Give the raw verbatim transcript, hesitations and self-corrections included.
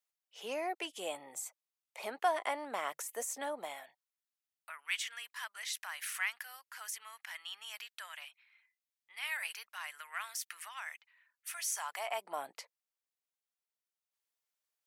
Here begins Pimpa and Max the Snowman. Originally published by Franco Cosimo Panini Editore. Narrated by Laurence Bouvard for Saga Egmont.